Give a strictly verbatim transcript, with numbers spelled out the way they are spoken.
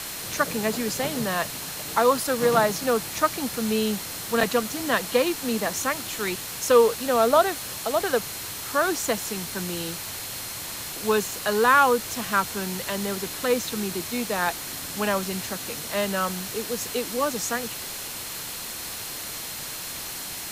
trucking, as you were saying that, I also realized, you know, trucking for me, when I jumped in that, gave me that sanctuary. So, you know, a lot of a lot of the processing for me was allowed to happen, and there was a place for me to do that when I was in trucking, and um, it was it was a sanctuary.